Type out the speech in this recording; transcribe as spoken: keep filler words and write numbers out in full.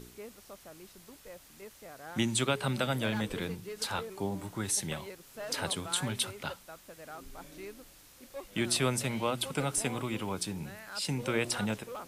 민주가 담당한 열매들은 작고 무구했으며 자주 춤을 췄다. 유치원생과 초등학생으로 이루어진 신도의 자녀들,